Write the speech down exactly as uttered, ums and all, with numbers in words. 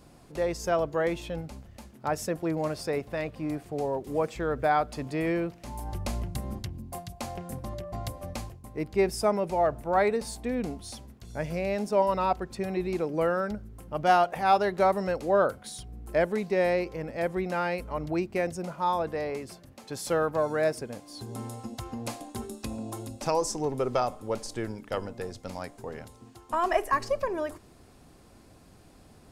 Day celebration. I simply want to say thank you for what you're about to do. It gives some of our brightest students a hands-on opportunity to learn about how their government works every day and every night on weekends and holidays to serve our residents. Tell us a little bit about what Student Government Day has been like for you. Um, it's actually been really cool.